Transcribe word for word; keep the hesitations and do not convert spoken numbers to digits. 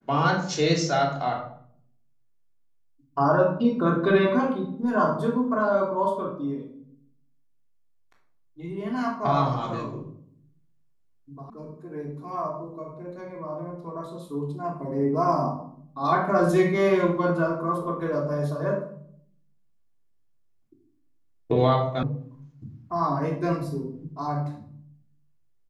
पाँच छः सात आठ। भारत की कर्क रेखा कितने राज्यों को क्रॉस करती है? यही है ना आपका हाँ हाँ जवाब? बिल्कुल। कर्क रेखा, आपको कर्क रेखा के बारे में थोड़ा सा सोचना पड़ेगा। आठ राज्य के ऊपर जा क्रॉस करके जाता है शायद। तो आप हाँ एकदम से। आठ।